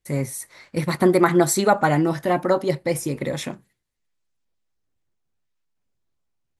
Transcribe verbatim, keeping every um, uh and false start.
Es, es bastante más nociva para nuestra propia especie, creo yo.